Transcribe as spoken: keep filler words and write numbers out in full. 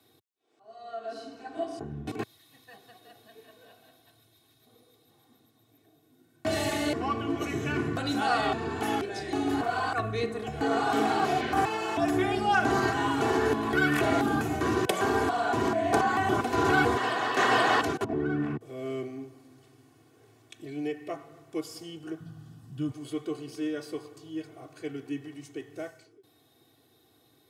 Kan beter. Euh, il n'est pas possible de vous autoriser à sortir après le début du spectacle.